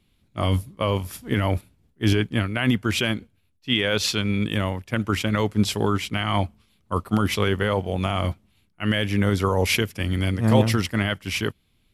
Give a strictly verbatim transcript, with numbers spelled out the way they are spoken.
of, of, you know, is it, you know, ninety percent T S and, you know, ten percent open source now or commercially available now? I imagine those are all shifting, and then the yeah, culture is going to have to shift.